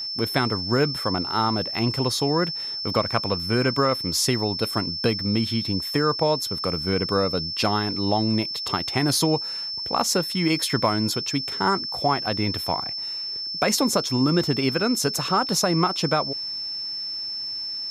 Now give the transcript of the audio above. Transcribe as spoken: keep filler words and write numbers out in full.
We've found a rib from an armoured ankylosaurid. We've got a couple of vertebrae from several different big meat-eating theropods. We've got a vertebra of a giant long-necked titanosaur, plus a few extra bones which we can't quite identify. Based on such limited evidence, it's hard to say much about what